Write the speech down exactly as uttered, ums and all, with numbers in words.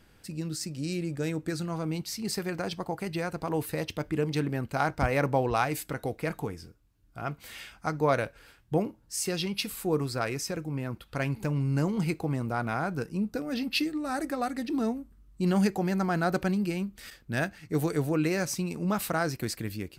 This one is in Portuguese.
conseguindo seguir e ganha o peso novamente. Sim, isso é verdade para qualquer dieta, para low fat, para pirâmide alimentar, para Herbalife, para qualquer coisa. Tá? Agora, bom, se a gente for usar esse argumento para então não recomendar nada, então a gente larga, larga de mão e não recomenda mais nada para ninguém, né? Eu vou, eu vou ler assim uma frase que eu escrevi aqui.